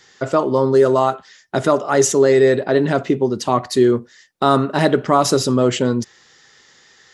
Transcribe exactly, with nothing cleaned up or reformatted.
I felt lonely a lot. I felt isolated. I didn't have people to talk to. Um, I had to process emotions.